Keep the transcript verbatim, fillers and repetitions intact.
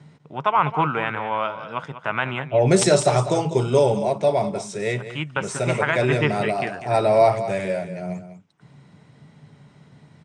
وطبعا كله يعني هو واخد تمانية. هو ميسي يستحقهم كلهم اه طبعا، بس ايه، اكيد، بس بس انا في حاجات بتكلم على بتفرق كده. على واحدة يعني اه